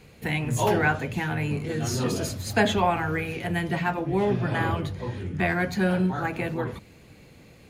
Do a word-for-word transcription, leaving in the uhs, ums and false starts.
things throughout the county is just a special honoree, and then to have a world-renowned baritone like Edward